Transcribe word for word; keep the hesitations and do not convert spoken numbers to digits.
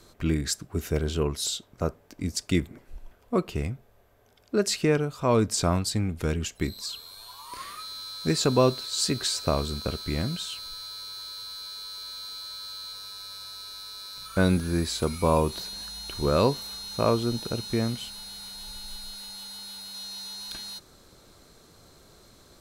pleased with the results that it's given me. Okay, let's hear how it sounds in various speeds. This is about six thousand R P Ms. And this is about twelve thousand R P Ms.